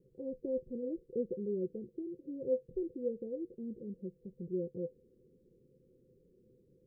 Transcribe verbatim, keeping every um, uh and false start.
Our fourth panelist is Leo Johnson, who is twenty years old and in his second year of